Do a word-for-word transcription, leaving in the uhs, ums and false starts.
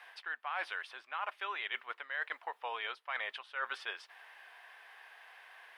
Master Advisors is not affiliated with American Portfolios Financial Services.